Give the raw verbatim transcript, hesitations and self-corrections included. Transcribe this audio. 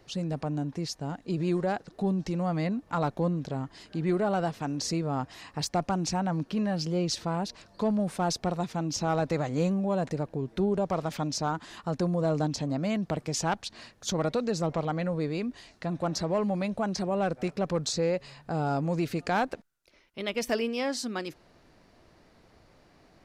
ser independentista i viure contínuament a la contra, i viure a la defensiva, estar pensant en quines lleis fas, com ho fas per defensar la teva llengua, la teva cultura, per defensar el teu model d'ensenyament, perquè saps, sobretot des del Parlament ho vivim, que en qualsevol moment, qualsevol article pot ser eh, modificat. En aquesta línia es manifesta